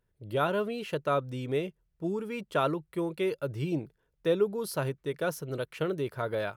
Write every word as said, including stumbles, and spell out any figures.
ग्यारहवीं शताब्दी में पूर्वी चालुक्यों के अधीन तेलुगु साहित्य का संरक्षण देखा गया।